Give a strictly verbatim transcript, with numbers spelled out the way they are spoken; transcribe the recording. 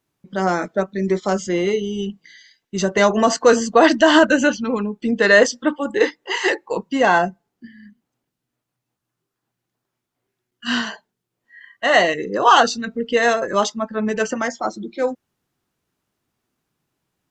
para para aprender a fazer e, e já tem algumas coisas guardadas no, no Pinterest para poder copiar. É, eu acho, né? Porque eu acho que o macramê deve ser mais fácil do que o.